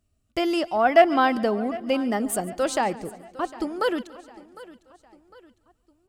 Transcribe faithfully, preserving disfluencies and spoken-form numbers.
ಹೋಟೆಲ್ಲಿ order ಮಾಡ್ದ ಊಟದಿಂದ್ ನಂಗ್ ಸಂತೋಷ ಆಯ್ತು. ಅದ್ ತುಂಬಾ ರುಚಿ